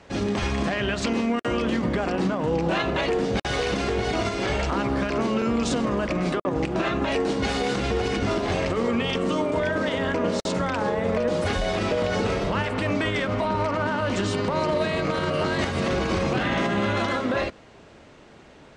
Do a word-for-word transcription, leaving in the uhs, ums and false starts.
Hey, listen, world, you gotta know, I'm cutting loose and letting go. Who needs the worry and the strife? Life can be a ball, I'll just ball away my life. Bambi.